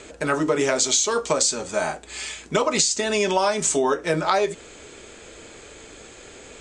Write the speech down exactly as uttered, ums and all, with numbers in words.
and everybody has a surplus of that. Nobody's standing in line for it, and I've